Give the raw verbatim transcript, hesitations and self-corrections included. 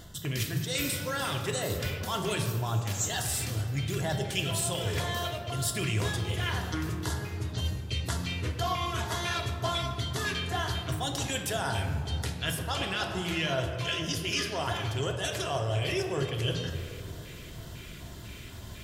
Commissioner James Brown today on Voice of Montana. Yes, we do have the King of Soul in studio today. A funky good time. That's probably not the, uh, he's, he's rocking to it. That's all right. He's working it.